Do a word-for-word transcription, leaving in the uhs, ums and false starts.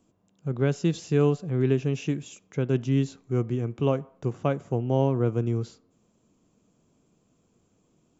aggressive sales and relationship strategies will be employed to fight for more revenues